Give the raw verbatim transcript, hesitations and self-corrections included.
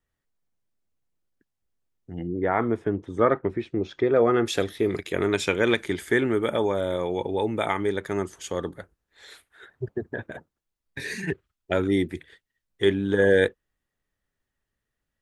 يا عم في انتظارك مفيش مشكلة، وانا مش هلخيمك يعني، انا شغال لك الفيلم بقى و- و- واقوم بقى اعمل لك انا الفشار بقى. حبيبي. ال